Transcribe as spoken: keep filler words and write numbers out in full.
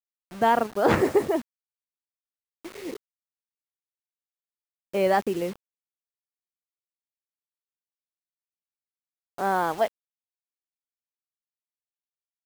dardo, eh, dátiles. Ah, bueno.